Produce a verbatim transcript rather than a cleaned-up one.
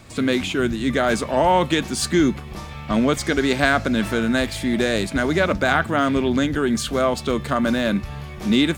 to make sure that you guys all get the scoop on what's going to be happening for the next few days. Now, we got a background little lingering swell still coming in. Need a